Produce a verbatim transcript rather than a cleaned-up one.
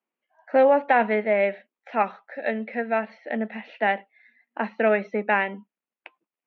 Clywodd Dafydd ef toc yn cyfarth yn y pellter, a throes ei ben.